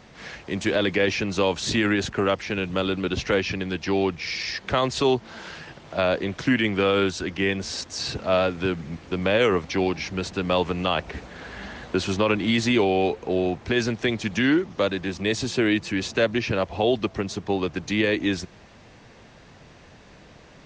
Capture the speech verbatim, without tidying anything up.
into allegations of serious corruption and maladministration in the George Council, uh, including those against uh, the, the mayor of George, Mister Melvin Nike. This was not an easy or, or pleasant thing to do, but it is necessary to establish and uphold the principle that the D A is